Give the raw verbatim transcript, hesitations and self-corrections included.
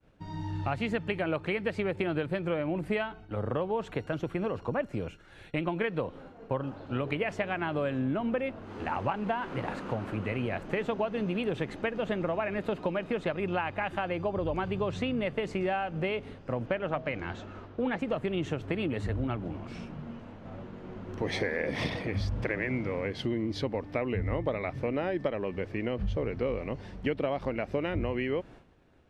Así se explican los clientes y vecinos del centro de Murcia los robos que están sufriendo los comercios. En concreto, por lo que ya se ha ganado el nombre, la banda de las confiterías. Tres o cuatro individuos expertos en robar en estos comercios y abrir la caja de cobro automático sin necesidad de romperlos apenas. Una situación insostenible, según algunos. Pues eh, es tremendo, es un insoportable, ¿no? Para la zona y para los vecinos sobre todo, ¿no? Yo trabajo en la zona, no vivo.